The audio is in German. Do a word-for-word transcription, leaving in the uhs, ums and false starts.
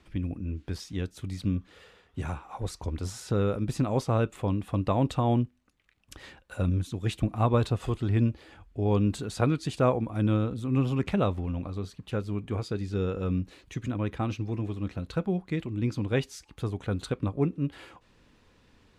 Minuten, bis ihr zu diesem ja, Haus kommt. Das ist äh, ein bisschen außerhalb von, von Downtown, ähm, so Richtung Arbeiterviertel hin. Und es handelt sich da um eine so, eine so eine Kellerwohnung. Also es gibt ja so, du hast ja diese ähm, typischen amerikanischen Wohnungen, wo so eine kleine Treppe hochgeht und links und rechts gibt es da so kleine Treppen nach unten.